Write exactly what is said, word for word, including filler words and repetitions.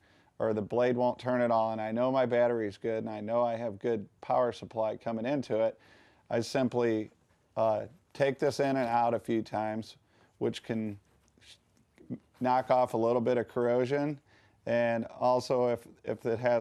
or the blade won't turn it on. I know my battery is good, and I know I have good power supply coming into it. I simply uh, take this in and out a few times, which can knock off a little bit of corrosion. And also if, if it has